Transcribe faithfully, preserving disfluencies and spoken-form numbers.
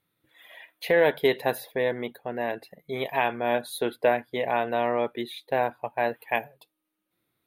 چرا که تصور می‌کند این عمل سوزدهی آنان را بیشتر خواهد کرد.